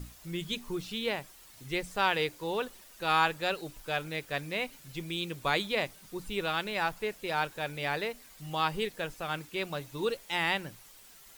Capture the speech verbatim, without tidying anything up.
मिगी खुशी ऐ जे साढ़े कोल कारगर उपकरणें कन्नै जमीन बाहियै उस्सी राह्‌ने आस्तै त्यार करने आह्‌ले माहिर करसानके मजदूर हैन।